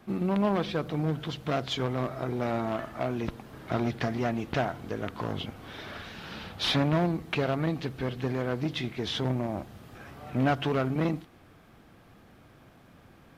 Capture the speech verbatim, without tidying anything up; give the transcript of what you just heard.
Non ho lasciato molto spazio alla, alla, alle, all'italianità della cosa, se non chiaramente per delle radici che sono naturalmente